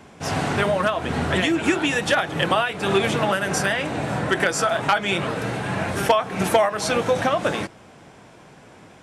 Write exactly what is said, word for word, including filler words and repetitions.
They won't help me. And you, you be the judge. Am I delusional and insane? Because, uh, I mean, fuck the pharmaceutical companies.